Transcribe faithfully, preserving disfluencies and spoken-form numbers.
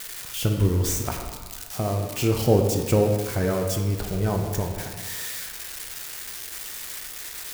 生不如死啊！呃，之后几周还要经历同样的状态。